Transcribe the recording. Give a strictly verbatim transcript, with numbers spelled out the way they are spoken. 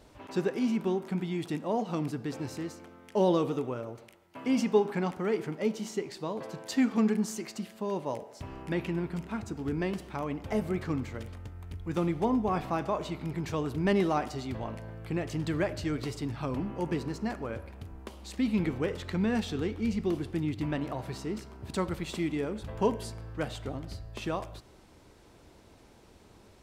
So that EasyBulb can be used in all homes and businesses all over the world. EasyBulb can operate from eighty-six volts to two hundred sixty-four volts, making them compatible with mains power in every country. With only one Wi-Fi box, you can control as many lights as you want, connecting direct to your existing home or business network. Speaking of which, commercially, EasyBulb has been used in many offices, photography studios, pubs, restaurants, shops,